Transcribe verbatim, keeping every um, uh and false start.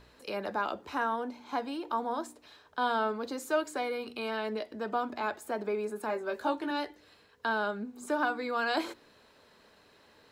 and about a pound heavy almost, um, which is so exciting. And the Bump app said the baby is the size of a coconut, um, so however you want to